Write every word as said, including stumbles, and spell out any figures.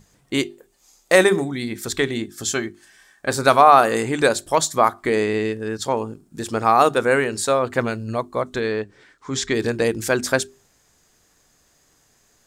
i alle mulige forskellige forsøg. Altså der var øh, hele deres Prostvak, øh, jeg tror, hvis man har ejet Bavarian, så kan man nok godt øh, huske den dag, den faldt tres